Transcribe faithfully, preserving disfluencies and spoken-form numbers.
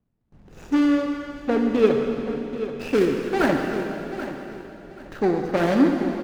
思分辨尺寸，储存